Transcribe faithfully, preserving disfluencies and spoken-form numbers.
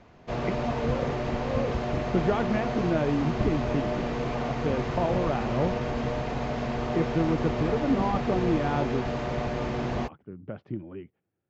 So Josh Manson, uh, he came to Colorado. If there was a bit of a knock on the Avs, they're the best team in the league.